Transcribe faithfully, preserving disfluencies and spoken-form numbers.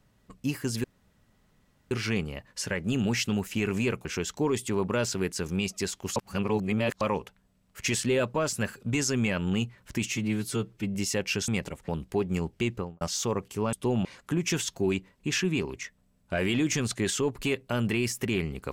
Их извержение сродни мощному фейерверку, большой скоростью выбрасывается вместе с куском хендеродными пород. В числе опасных безымянный в тысяча девятьсот пятьдесят шесть метров. Он поднял пепел на сорок километров, Ключевской и Шевелуч. О Вилючинской сопке Андрей Стрельников.